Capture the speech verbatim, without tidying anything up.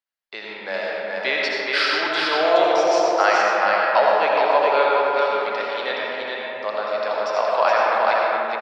Im äh, Bildstudio ist es ein, ein aufregende Woche, nicht nur hinter Ihnen, sondern hinter uns auch vor allem.